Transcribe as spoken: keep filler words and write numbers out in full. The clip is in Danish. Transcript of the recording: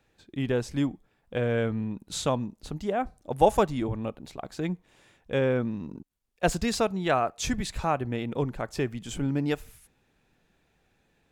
i deres liv, øhm, som, som de er, og hvorfor de er under den slags, ikke? Øhm, altså det er sådan, jeg typisk har det med en ond karakter i videospil, men jeg